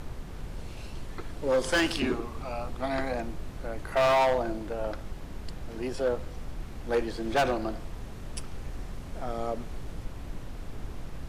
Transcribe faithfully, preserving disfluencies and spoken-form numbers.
Well, thank you, uh, Gunnar and uh, Carl and uh, Lisa, ladies and gentlemen. Um,